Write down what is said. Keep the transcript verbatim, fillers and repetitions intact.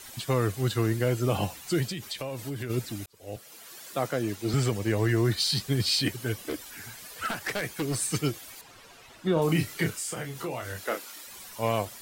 高尔夫球应该知道，最近高尔夫球的主轴大概也不是什么聊游戏那些的，大概都是妙丽跟三怪啊，干好不好？